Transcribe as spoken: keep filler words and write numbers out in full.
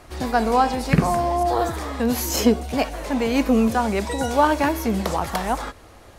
잠깐 놓아주시고. 연수 씨. 네. 근데 이 동작 예쁘고 우아하게 할 수 있는 거 맞아요?